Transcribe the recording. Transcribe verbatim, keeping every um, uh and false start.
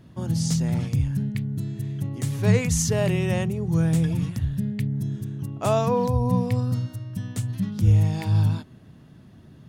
I wanna say, your face said it anyway. Oh, yeah.